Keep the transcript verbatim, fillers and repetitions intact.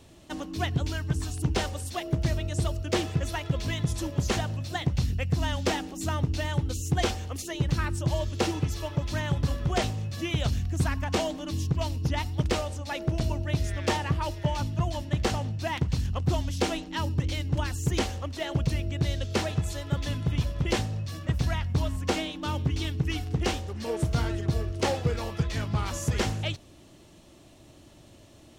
Never threat, a lyricist who never sweat. Comparing yourself to me is like a bitch to a Chevrolet. And clown rappers, I'm bound to slay. I'm saying hi to all the cuties from around the way. Yeah, cause I got all of them strung, Jack. My girls are like boomerangs, no matter how far I throw them, they come back. I'm coming straight out the N Y C. I'm down with digging in the crates and I'm M V P. If rap was a game, I'll be M V P. The most valuable poet on the M I C. Hey.